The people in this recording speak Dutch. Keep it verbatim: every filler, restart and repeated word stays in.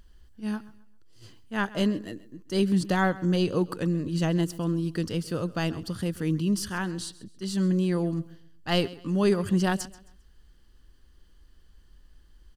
Ja. Ja, en tevens daarmee ook een, je zei net van, je kunt eventueel ook bij een opdrachtgever in dienst gaan. Dus het is een manier om bij mooie organisaties